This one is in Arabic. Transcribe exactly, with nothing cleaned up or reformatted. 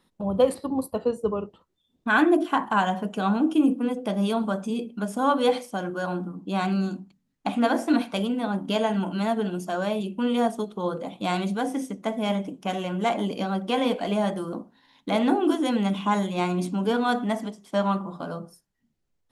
هو ده اسلوب مستفز برضو. عندك حق على فكرة، ممكن يكون التغيير بطيء بس هو بيحصل برضه يعني. احنا بس محتاجين الرجالة المؤمنة بالمساواة يكون ليها صوت واضح، يعني مش بس الستات هي اللي تتكلم، لا ال- الرجالة يبقى ليها دور، لأنهم جزء من الحل يعني، مش مجرد ناس بتتفرج وخلاص.